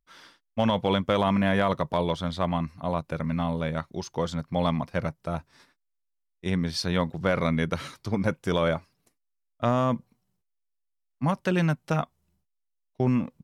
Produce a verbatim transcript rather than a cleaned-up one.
Monopolin pelaaminen ja jalkapallo sen saman alatermin alle, ja uskoisin, että molemmat herättää ihmisissä jonkun verran niitä tunnetiloja. Ää, mä ajattelin, että kun